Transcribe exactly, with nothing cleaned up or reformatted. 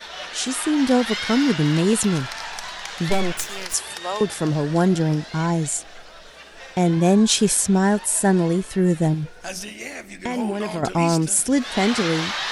She seemed overcome with amazement. Then tears flowed from her wondering eyes. And then she smiled sunnily through them. And one of her arms slid tenderly